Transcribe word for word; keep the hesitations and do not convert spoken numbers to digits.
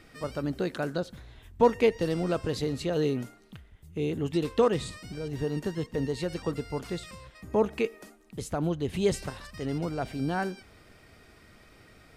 departamento de Caldas, porque tenemos la presencia de eh, los directores de las diferentes dependencias de Coldeportes, porque estamos de fiesta, tenemos la final